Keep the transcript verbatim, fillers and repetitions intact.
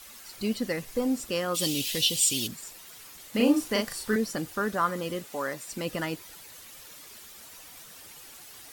due to their thin scales and nutritious seeds. Maine's thick spruce and fir-dominated forests make an ideal